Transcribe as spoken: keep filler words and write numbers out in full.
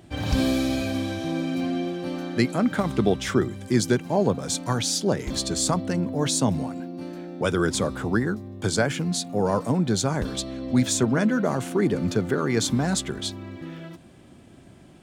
The uncomfortable truth is that all of us are slaves to something or someone. Whether it's our career, possessions, or our own desires, we've surrendered our freedom to various masters.